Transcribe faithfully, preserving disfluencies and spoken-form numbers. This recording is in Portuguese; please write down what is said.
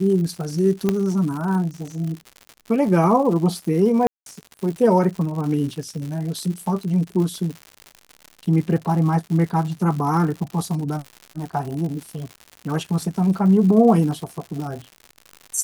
arquivos, fazer todas as análises. Assim. Foi legal, eu gostei, mas foi teórico novamente, assim, né? Eu sinto falta de um curso que me prepare mais para o mercado de trabalho, que eu possa mudar minha carreira, enfim. Eu acho que você está num caminho bom aí na sua faculdade.